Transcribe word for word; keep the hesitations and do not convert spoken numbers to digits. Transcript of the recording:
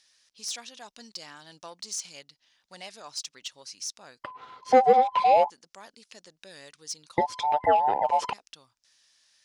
He strutted up and down and bobbed his head whenever Osterbridge Horsey spoke, so that it appeared that the brightly feathered bird was in constant agreement with his captor.